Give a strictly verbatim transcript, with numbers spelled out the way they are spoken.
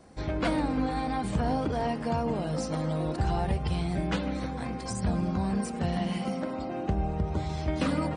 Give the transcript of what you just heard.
And when I felt like I was an old cardigan under someone's bed,